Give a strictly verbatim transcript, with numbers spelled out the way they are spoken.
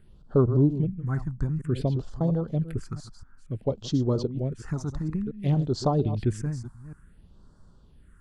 Her movement might have been for some finer emphasis of what she was at once hesitating and deciding to say.